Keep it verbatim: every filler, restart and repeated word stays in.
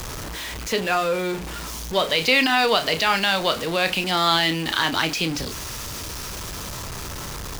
to know what they do know, what they don't know, what they're working on. Um, I tend to